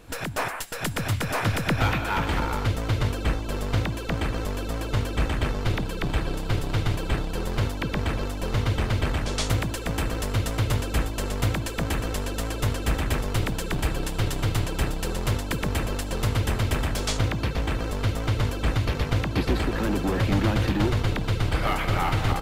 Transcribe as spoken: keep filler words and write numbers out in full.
Is this the kind of work you'd like to do?